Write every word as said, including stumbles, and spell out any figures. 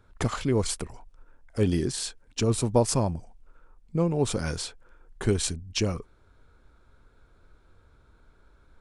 Cagliostro, alias Joseph Balsamo, known also as Cursed Joe.